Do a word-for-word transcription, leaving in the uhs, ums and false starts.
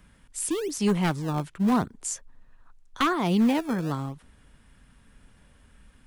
Seems you have loved once. I never love.